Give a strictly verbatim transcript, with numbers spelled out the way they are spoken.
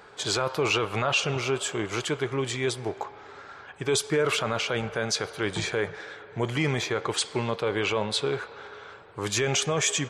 czy za to, że w naszym życiu i w życiu tych ludzi jest Bóg. I to jest pierwsza nasza intencja, w której dzisiaj modlimy się jako wspólnota wierzących, wdzięczności